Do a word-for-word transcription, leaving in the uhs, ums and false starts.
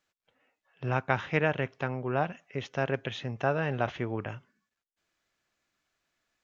La cajera rectangular está representada en la figura.